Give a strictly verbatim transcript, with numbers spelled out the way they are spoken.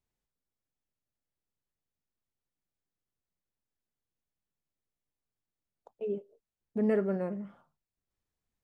Iya, bener-bener.